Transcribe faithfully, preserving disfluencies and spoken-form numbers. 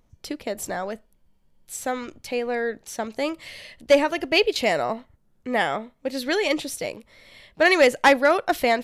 two kids now with some Taylor something. They have like a baby channel now, which is really interesting. But anyways, I wrote a fan